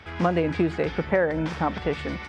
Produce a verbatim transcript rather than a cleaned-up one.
Monday and Tuesday preparing the competition.